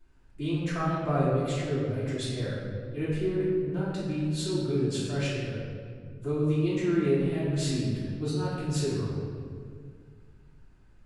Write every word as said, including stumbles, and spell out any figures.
Being tried by a mixture of nitrous air, it appeared not to be so good as fresh air, though the injury it had received was not considerable.